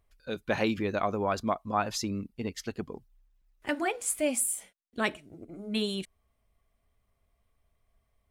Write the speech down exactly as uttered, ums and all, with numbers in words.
of behaviour that otherwise might, might have seemed inexplicable. And when does this like need